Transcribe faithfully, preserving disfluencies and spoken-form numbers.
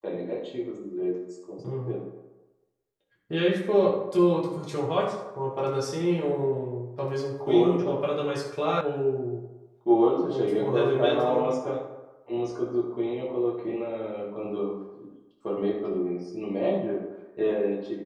É negativo às vezes, com certeza. Uhum. E aí ficou, tu, tu curtiu um rock? Uma parada assim, um, talvez um Queen, uma parada mais clara? Ou... Curto, um, cheguei tipo, a colocar uma música, uma música do Queen, eu coloquei na, quando eu formei pelo ensino médio, é, tipo,